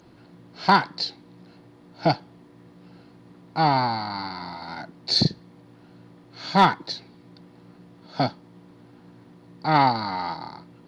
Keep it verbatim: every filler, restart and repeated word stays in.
Hot. H. Hot. Hot. H. Ah.